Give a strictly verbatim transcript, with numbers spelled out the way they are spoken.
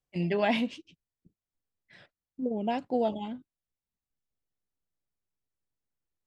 เห็นด้วยโหน่ากลัวนะ